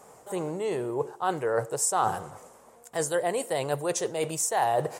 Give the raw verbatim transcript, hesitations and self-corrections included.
nothing new under the sun. Is there anything of which it may be said,